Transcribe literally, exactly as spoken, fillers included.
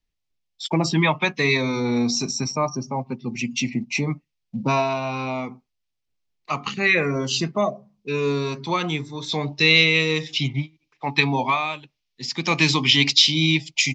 Ce qu'on a semé, en fait, et euh, c'est c'est ça, c'est ça, en fait, l'objectif ultime. Bah, après, euh, je sais pas, euh, toi, niveau santé, physique, santé morale, est-ce que tu as des objectifs?